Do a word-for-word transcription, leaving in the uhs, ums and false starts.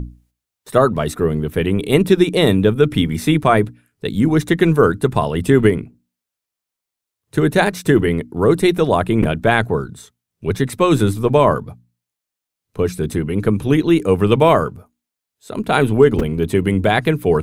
Start by screwing the fitting into the end of the P V C pipe that you wish to convert to poly tubing. To attach tubing, rotate the locking nut backwards, which exposes the barb. Push the tubing completely over the barb, sometimes wiggling the tubing back and forth